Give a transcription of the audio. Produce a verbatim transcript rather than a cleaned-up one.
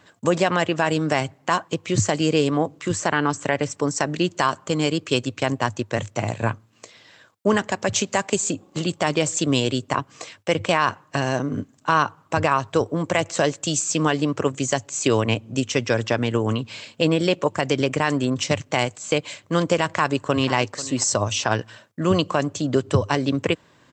Vogliamo arrivare in vetta e più saliremo, più sarà nostra responsabilità tenere i piedi piantati per terra. Una capacità che si, l'Italia si merita, perché ha, ehm, ha pagato un prezzo altissimo all'improvvisazione, dice Giorgia Meloni, e nell'epoca delle grandi incertezze non te la cavi con i like sui social. L'unico antidoto all'imprevisto